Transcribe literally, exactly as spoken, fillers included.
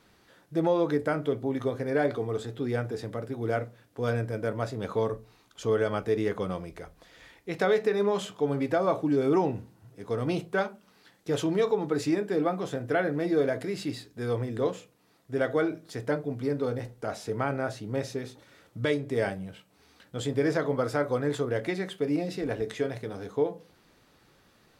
de modo que tanto el público en general como los estudiantes en particular puedan entender más y mejor sobre la materia económica. Esta vez tenemos como invitado a Julio de Brún, economista, que asumió como presidente del Banco Central en medio de la crisis de dos mil dos, de la cual se están cumpliendo en estas semanas y meses veinte años. Nos interesa conversar con él sobre aquella experiencia y las lecciones que nos dejó,